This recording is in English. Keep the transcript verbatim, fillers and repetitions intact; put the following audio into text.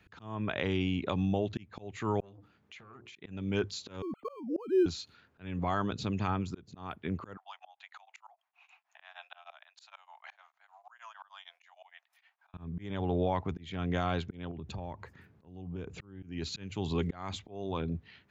become a, a multicultural church in the midst of an environment sometimes that's not incredibly multicultural, and uh, and so have, have really really enjoyed um, being able to walk with these young guys, being able to talk a little bit through the essentials of the gospel, and